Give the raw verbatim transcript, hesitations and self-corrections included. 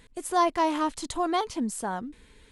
It's like I have to torment him some.